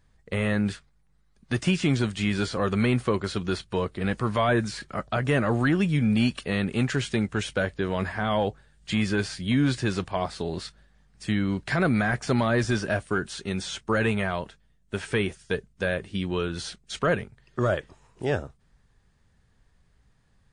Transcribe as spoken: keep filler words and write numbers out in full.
And the teachings of Jesus are the main focus of this book, and it provides, again, a really unique and interesting perspective on how Jesus used his apostles to kind of maximize his efforts in spreading out the faith that, that he was spreading. Right. Yeah.